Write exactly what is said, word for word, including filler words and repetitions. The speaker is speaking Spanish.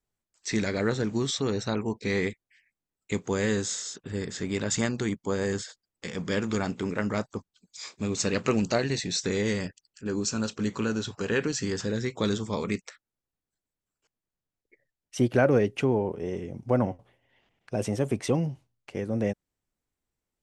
Si le agarras el gusto, es algo que, que puedes eh, seguir haciendo y puedes eh, ver durante un gran rato. Me gustaría preguntarle si a usted le gustan las películas de superhéroes y de ser así, ¿cuál es su favorita? Sí, claro, de hecho, eh, bueno, la ciencia ficción, que es donde